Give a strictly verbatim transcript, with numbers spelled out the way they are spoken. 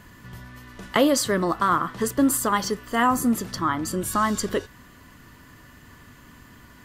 A S R M L R has been cited thousands of times in scientific